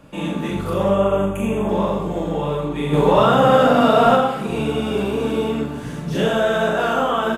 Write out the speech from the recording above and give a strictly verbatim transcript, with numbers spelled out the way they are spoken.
ذكرك وهو بواحد